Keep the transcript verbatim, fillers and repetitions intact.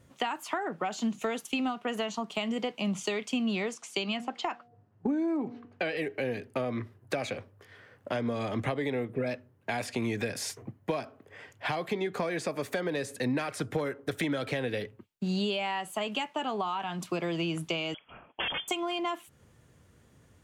That's her, Russian first female presidential candidate in thirteen years, Ksenia Sobchak. Woo! Uh, uh, um, Dasha, I'm uh, I'm probably going to regret asking you this, but how can you call yourself a feminist and not support the female candidate? Yes, I get that a lot on Twitter these days. Interestingly enough,